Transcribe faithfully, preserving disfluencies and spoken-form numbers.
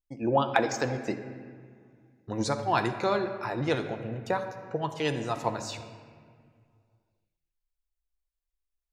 loin à l'extrémité. On nous apprend à l'école à lire le contenu d'une carte pour en tirer des informations.